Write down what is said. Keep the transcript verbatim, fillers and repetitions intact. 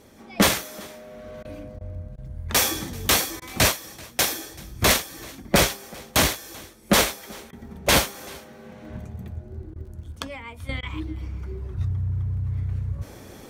接下来是